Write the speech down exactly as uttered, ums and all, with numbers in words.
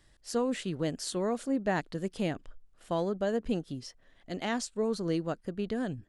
So she went sorrowfully back to the camp, followed by the Pinkies, and asked Rosalie what could be done.